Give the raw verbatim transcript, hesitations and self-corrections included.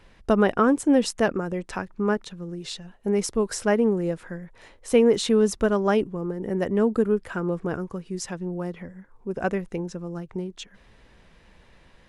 But my aunts and their stepmother talked much of Alicia, and they spoke slightingly of her, saying that she was but a light woman, and that no good would come of my Uncle Hugh's having wed her, with other things of a like nature.